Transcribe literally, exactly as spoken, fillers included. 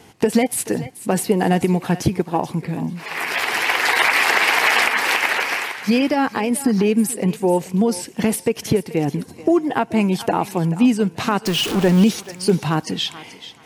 Das Letzte, was wir in einer Demokratie gebrauchen können. Jeder einzelne Lebensentwurf muss respektiert werden, unabhängig davon, wie sympathisch oder nicht sympathisch.